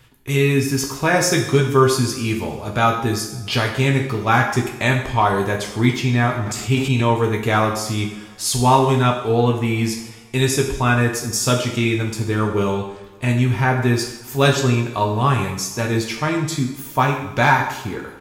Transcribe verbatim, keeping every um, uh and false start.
is this classic good versus evil about this gigantic galactic empire that's reaching out and taking over the galaxy, swallowing up all of these innocent planets and subjugating them to their will. And you have this fledgling alliance that is trying to fight back here.